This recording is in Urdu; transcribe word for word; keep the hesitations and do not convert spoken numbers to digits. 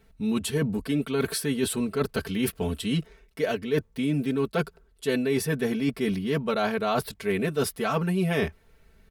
مجھے بکنگ کلرک سے یہ سن کر تکلیف پہنچی کہ اگلے تین دنوں تک چنئی سے دہلی کے لیے براہ راست ٹرینیں دستیاب نہیں ہیں۔